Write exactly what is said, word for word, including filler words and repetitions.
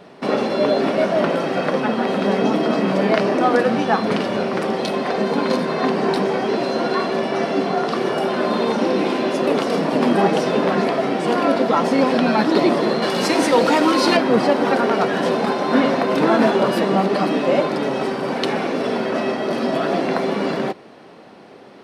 No, velocità.先ほど汗を見ました。先生お買い物しないとおっしゃってた方がね、なんだろう、そんなの買って。